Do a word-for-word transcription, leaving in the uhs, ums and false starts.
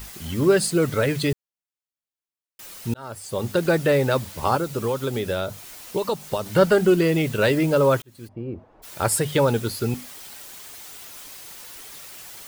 యుఎస్లో డ్రైవ్ చేసి నా సొంత గడ్డ అయిన భారత్ రోడ్ల మీద ఒక పద్ధతంటూ లేని డ్రైవింగ్ అలవాట్లు చూసి అసహ్యం అనిపిస్తుంది.